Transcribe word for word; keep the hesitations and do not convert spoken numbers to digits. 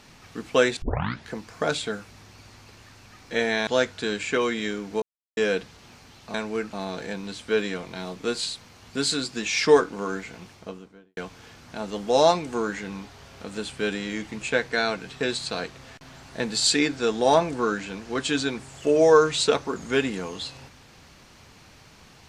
replace the compressor, and I'd like to show you what we did and would uh, in this video. Now this this is the short version of the video. Now the long version of this video you can check out at his site, and to see the long version, which is in four separate videos,